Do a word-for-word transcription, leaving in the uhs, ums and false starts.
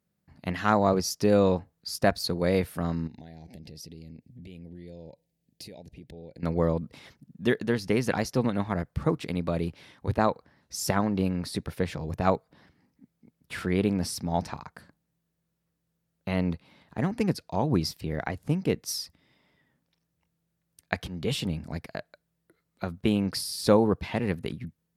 and how I was still steps away from my authenticity and being real to all the people in the world. There, there's days that I still don't know how to approach anybody without sounding superficial, without creating the small talk. And I don't think it's always fear. I think it's a conditioning, like a, of being so repetitive that you